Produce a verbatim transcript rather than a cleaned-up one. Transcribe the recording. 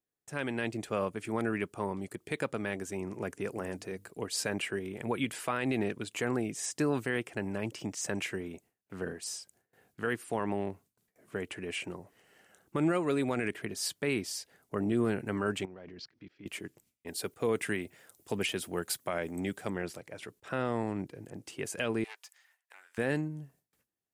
time in nineteen twelve, if you want to read a poem, you could pick up a magazine like The Atlantic or Century, and what you'd find in it was generally still very kind of nineteenth century verse. Very formal, very traditional. Monroe really wanted to create a space where new and emerging writers could be featured. And so Poetry publishes works by newcomers like Ezra Pound and, and T S Eliot. And then